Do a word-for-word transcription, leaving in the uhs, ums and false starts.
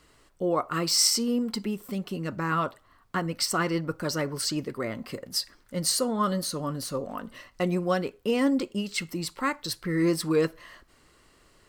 Or I seem to be thinking about, I'm excited because I will see the grandkids, and so on and so on and so on. And you want to end each of these practice periods with,